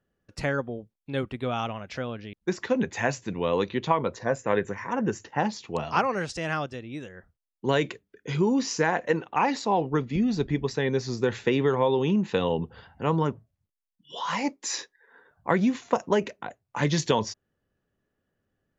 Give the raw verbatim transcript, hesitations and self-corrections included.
a terrible note to go out on a trilogy. This couldn't have tested well. Like, you're talking about test audience. Like, how did this test well? I don't understand how it did either. Like, who sat... And I saw reviews of people saying this is their favorite Halloween film. And I'm like, what? Are you... Fu- like, I, I just don't...